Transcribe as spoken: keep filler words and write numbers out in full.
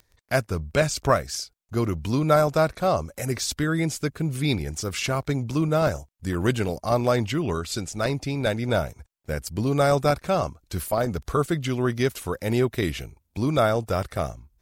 At the best price. Go to Blue Nile dot com and experience the convenience of shopping Blue Nile, the original online jeweler since nineteen ninety-nine. That's Blue Nile dot com to find the perfect jewelry gift for any occasion. Blue Nile dot com.